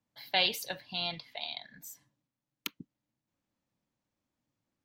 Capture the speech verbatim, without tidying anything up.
Face of hand fans.